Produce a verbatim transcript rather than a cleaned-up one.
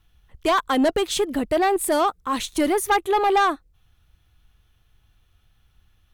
त्या अनपेक्षित घटनांचं आश्चर्यच वाटलं मला.